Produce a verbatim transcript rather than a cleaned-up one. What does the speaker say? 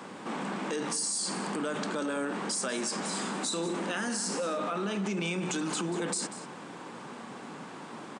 its product color size. So as uh, unlike the name drill through, it's